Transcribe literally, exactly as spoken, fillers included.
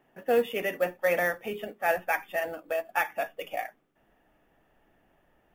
associated with greater patient satisfaction with access to care.